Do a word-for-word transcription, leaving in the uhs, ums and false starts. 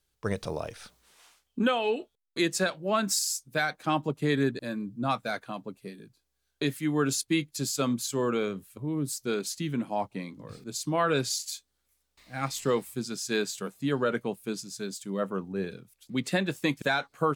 bring it to life? No, it's at once that complicated and not that complicated. If you were to speak to some sort of, who's the Stephen Hawking or the smartest astrophysicist or theoretical physicist who ever lived, we tend to think that person